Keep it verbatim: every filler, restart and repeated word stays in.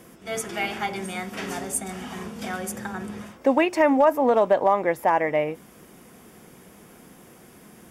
There's a very high demand for medicine, and they always come. The wait time was a little bit longer Saturday.